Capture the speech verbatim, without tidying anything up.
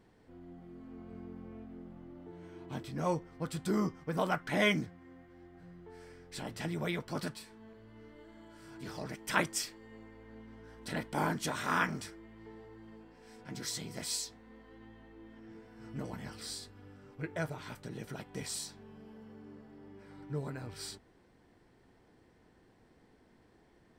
I don't know what to do with all that pain. Shall I tell you where you put it? You hold it tight till it burns your hand. And you say this: no one else will ever have to live like this. No one else.